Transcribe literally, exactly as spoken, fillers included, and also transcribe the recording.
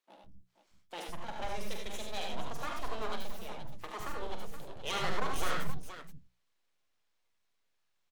То есть такое произвести впечатление. Вот посмотри, что вы можете сделать. Хотя сам не написано. Я наоборот за.